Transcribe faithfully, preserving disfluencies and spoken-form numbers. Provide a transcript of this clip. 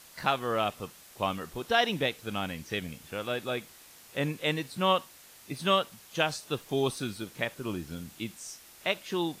cover up a climate report dating back to the nineteen seventies, right? Like, like, and and it's not it's not just the forces of capitalism. It's actual